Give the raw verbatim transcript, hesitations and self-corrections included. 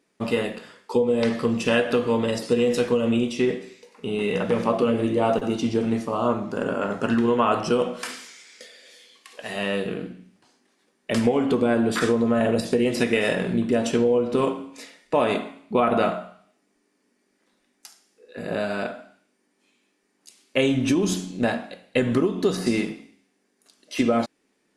anche come concetto, come esperienza con amici. E abbiamo fatto una grigliata dieci giorni fa per, per l'primo maggio. È, è molto bello, secondo me, è un'esperienza che mi piace molto. Poi, guarda, eh, è ingiusto, beh, è brutto, sì, ci va